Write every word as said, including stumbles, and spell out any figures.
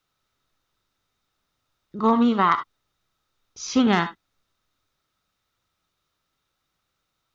ゴミは死が